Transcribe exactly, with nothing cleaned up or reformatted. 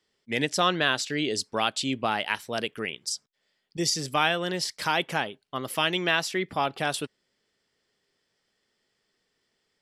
Minutes on Mastery is brought to you by Athletic Greens. This is violinist Kai Kite on the Finding Mastery podcast with